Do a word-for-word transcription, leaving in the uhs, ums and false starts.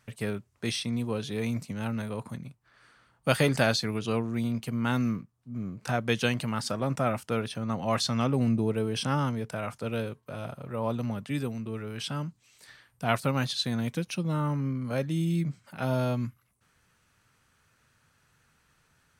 که بشینی بازی‌های این تیم رو نگاه کنی و خیلی تاثیرگذار روی این که من به جای اینکه مثلا طرفدار چه می‌دونم آرسنال اون دوره بشم یا طرفدار رئال مادرید اون دوره بشم، طرفدار منچستر یونایتد شدم. ولی